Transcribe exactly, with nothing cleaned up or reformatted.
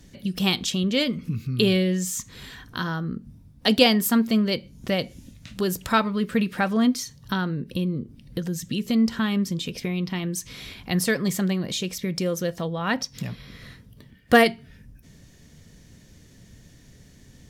you can't change it mm-hmm. is, um, again, something that, that was probably pretty prevalent um, in Elizabethan times and Shakespearean times, and certainly something that Shakespeare deals with a lot. Yeah. But